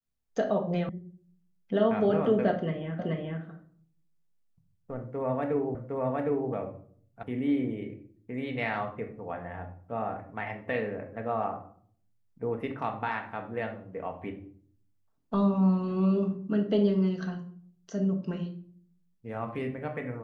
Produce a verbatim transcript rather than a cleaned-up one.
จะออกแนวแล้วครับโบ๊ทดูแบบไหนอะค่ะส่วนตัวก็ดูตัวก็ดูแบบซีรีส์ซีรีส์แนวสืบสวนนะครับก็ Mindhunter แล้วก็ดูซิทคอมบ้างครับเรื่อง The Office อ๋อมันเป็นยังไงคะสนุกไหม The Office มันก็เป็น